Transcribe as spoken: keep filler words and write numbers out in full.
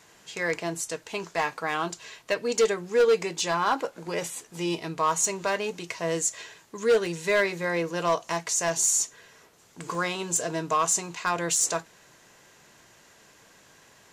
here against a pink background, that we did a really good job with the embossing buddy, because really very, very little excess grains of embossing powder stuck.